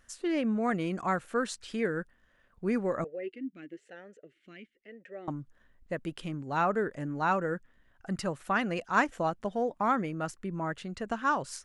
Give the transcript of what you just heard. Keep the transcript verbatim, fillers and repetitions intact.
Yesterday morning, our first here, we were awakened by the sounds of fife and drum that became louder and louder until finally I thought the whole army must be marching to the house.